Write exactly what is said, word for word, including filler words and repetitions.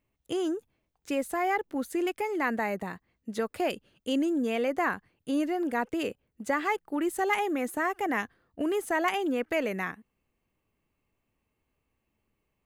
ᱤᱧ ᱪᱮᱥᱟᱭᱟᱨ ᱯᱩᱥᱤ ᱞᱮᱠᱟᱧ ᱞᱟᱸᱫᱟᱭᱮᱫᱟ ᱡᱚᱠᱷᱮᱡ ᱤᱧᱤᱧ ᱧᱮᱞ ᱮᱫᱟ ᱤᱧᱨᱮᱱ ᱜᱟᱛᱮ ᱡᱟᱦᱟᱸᱭ ᱠᱩᱲᱤ ᱥᱟᱞᱟᱜ ᱮ ᱢᱮᱥᱟ ᱟᱠᱟᱱᱟ ᱩᱱᱤ ᱥᱟᱞᱟᱜ ᱮ ᱧᱮᱯᱮᱞ ᱮᱱᱟ ᱾